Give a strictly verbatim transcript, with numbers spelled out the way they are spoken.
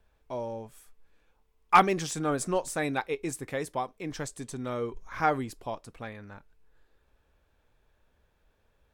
of... I'm interested to know, it's not saying that it is the case, but I'm interested to know Harry's part to play in that.